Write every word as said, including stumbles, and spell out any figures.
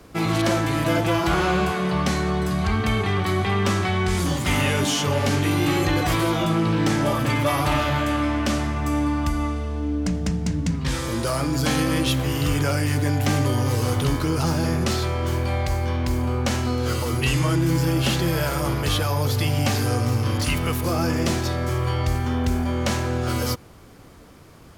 Dann sehe ich wieder irgendwie nur Dunkelheit und niemand in Sicht, der mich aus diesem Tief befreit.